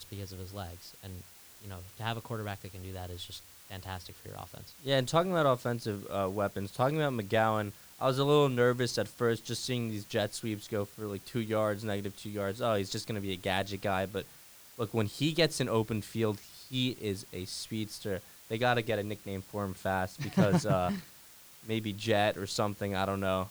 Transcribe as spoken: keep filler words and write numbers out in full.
because of his legs. And, you know, to have a quarterback that can do that is just fantastic for your offense. Yeah, and talking about offensive uh, weapons, talking about McGowan, I was a little nervous at first just seeing these jet sweeps go for like two yards, negative two yards. Oh, he's just going to be a gadget guy. But, look, when he gets an open field, he is a speedster. They got to get a nickname for him fast because uh, maybe Jet or something, I don't know.